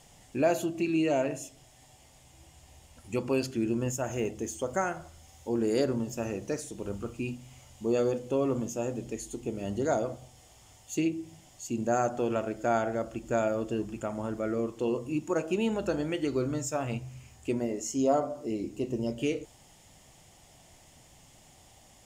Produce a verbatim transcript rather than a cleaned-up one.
Las utilidades, yo puedo escribir un mensaje de texto acá o leer un mensaje de texto. Por ejemplo, aquí voy a ver todos los mensajes de texto que me han llegado, ¿sí? Sin datos, la recarga, aplicado, te duplicamos el valor, todo. Y por aquí mismo también me llegó el mensaje que me decía eh, que tenía que